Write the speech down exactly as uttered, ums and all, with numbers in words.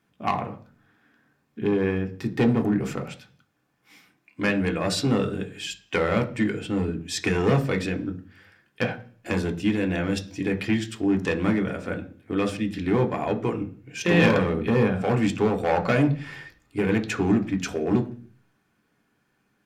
arter. Øh, det er dem, der ryger først. Men vel også sådan noget større dyr, sådan noget skader for eksempel. Ja. Altså de der nærmest, de der kritisk truede i Danmark i hvert fald. Det er vel også fordi, de lever på afbunden. Store, ja, ja, ja. Forholdsvis store rokker, ikke? De kan vel ikke tåle at blive trålet.